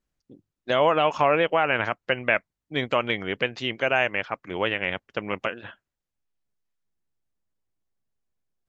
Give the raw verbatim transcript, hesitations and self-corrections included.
แล้วแล้วเขาเรียกว่าอะไรนะครับเป็นแบบหนึ่งต่อหนึ่งหรือเป็นทีมก็ได้ไหมครับหรือว่ายังไงครับจำนวนประ